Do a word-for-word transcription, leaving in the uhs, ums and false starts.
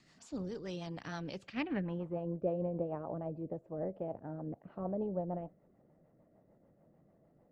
Absolutely. And um, it's kind of amazing day in and day out when I do this work at um, how many women I